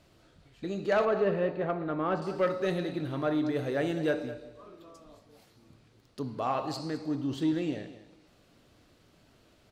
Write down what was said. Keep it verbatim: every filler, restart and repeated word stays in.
लेकिन क्या वजह है कि हम नमाज भी पढ़ते हैं लेकिन हमारी बेहयाई नहीं जाती? तो बात इसमें कोई दूसरी नहीं है।